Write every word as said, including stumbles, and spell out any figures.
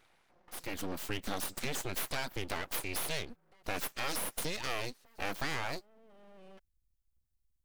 Schedule a free consultation at staffy dot c c. That's S T A F I